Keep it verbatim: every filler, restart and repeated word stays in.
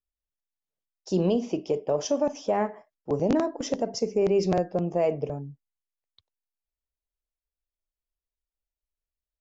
Κοιμήθηκε τόσο βαθιά που δεν άκουσε τα ψιθυρίσματα των δέντρων.